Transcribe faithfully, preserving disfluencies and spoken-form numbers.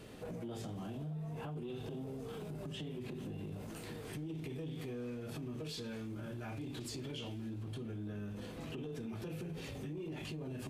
بلاصه معينه يحاولوا يخدموا كل شيء بكفه هي. كذلك فما برشا لاعبين تونسيين رجعوا من البطوله البطولات المحترفه، يعني نحكيو على